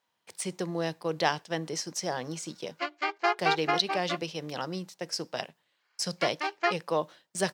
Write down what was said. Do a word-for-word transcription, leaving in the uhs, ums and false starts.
chci tomu jako dát ven ty sociální sítě. Každý mi říká, že bych je měla mít, tak super. Co teď? Jako za